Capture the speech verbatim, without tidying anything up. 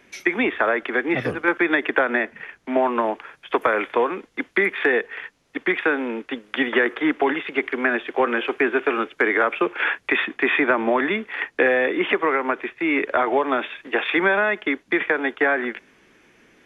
στιγμής, αλλά οι κυβερνήσεις δεν πρέπει να κοιτάνε μόνο στο παρελθόν. Υπήρξε, υπήρξαν την Κυριακή πολύ συγκεκριμένες εικόνες, τις οποίες δεν θέλω να τις περιγράψω, τις, τις είδαμε όλοι. Ε, είχε προγραμματιστεί αγώνας για σήμερα και υπήρχαν και άλλοι